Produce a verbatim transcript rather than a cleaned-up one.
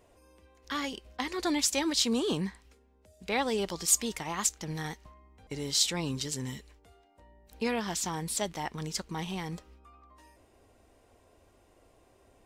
I... I don't understand what you mean. Barely able to speak, I asked him that. It is strange, isn't it? Iroha-san said that when he took my hand.